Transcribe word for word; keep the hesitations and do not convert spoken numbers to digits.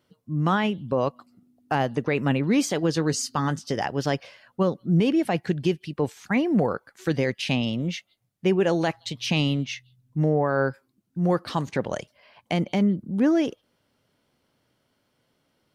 my book, uh, The Great Money Reset, was a response to that. It was like, well, maybe if I could give people framework for their change, they would elect to change more, more comfortably. And, and really,